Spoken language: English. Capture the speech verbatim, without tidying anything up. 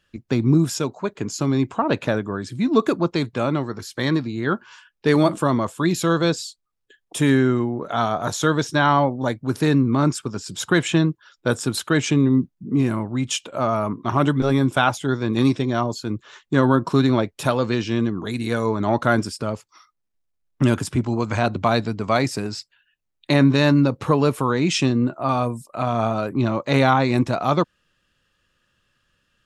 they move so quick in so many product categories. If you look at what they've done over the span of the year, they went from a free service to uh, a service now, like within months with a subscription. That subscription, you know, reached um, one hundred million faster than anything else. And, you know, we're including like television and radio and all kinds of stuff, you know, because people would have had to buy the devices. And then the proliferation of, uh, you know, A I into other